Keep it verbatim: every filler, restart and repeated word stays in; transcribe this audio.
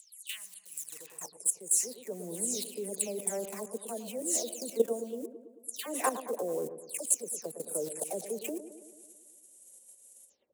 The moon, she had made her attack upon him as she did on me, and after all, a kiss was a throw for everything.